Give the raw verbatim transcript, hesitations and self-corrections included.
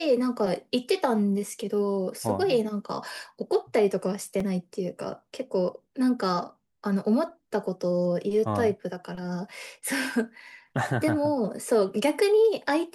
なんか言ってたんですけど、すごはい。いなんか怒ったりとかはしてないっていうか、結構なんか、あの、思ったことを言うタはい。イプだから、そう。でも、そう、逆に相